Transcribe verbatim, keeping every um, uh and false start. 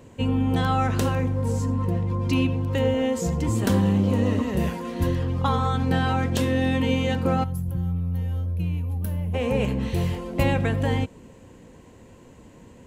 Our heart's deepest desire on our journey across the Milky Way. Everything